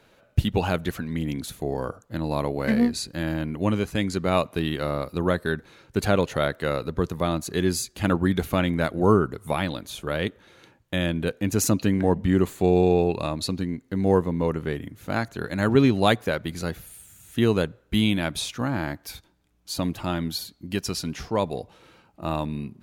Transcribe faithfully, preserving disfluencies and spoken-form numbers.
people have different meanings for in a lot of ways. Mm-hmm. And one of the things about the uh, the record, the title track, uh, The Birth of Violence, it is kind of redefining that word, violence, right? And uh, into something more beautiful, um, something more of a motivating factor. And I really like that because I feel that being abstract sometimes gets us in trouble. Um,